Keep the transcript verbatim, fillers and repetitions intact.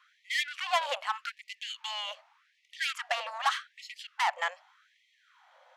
นี่ก็ยังเห็นทำตัวปกติดีใครจะไปรู้ล่ะว่าฉันคิดแบบนั้น